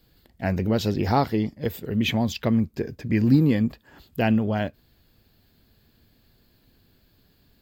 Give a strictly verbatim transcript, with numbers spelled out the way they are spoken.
And the Gemara says, Ihachi, if Rabbi Shimon is coming to, to be lenient, then when